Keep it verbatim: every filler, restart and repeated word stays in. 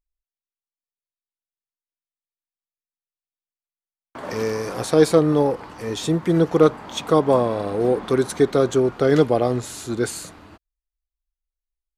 えー、浅井さんの新品のクラッチカバーを取り付けた状態のバランスです。